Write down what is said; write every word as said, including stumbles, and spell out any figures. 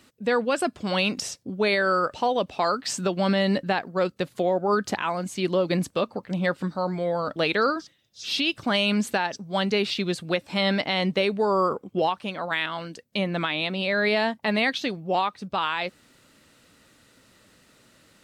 There was a point where Paula Parks, the woman that wrote the foreword to Alan C. Logan's book, we're going to hear from her more later, she claims that one day she was with him and they were walking around in the Miami area, and they actually walked by